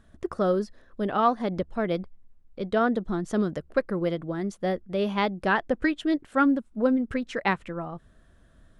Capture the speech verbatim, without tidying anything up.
At the close, when all had departed, it dawned upon some of the quicker-witted ones that they had got the preachment from the woman preacher after all.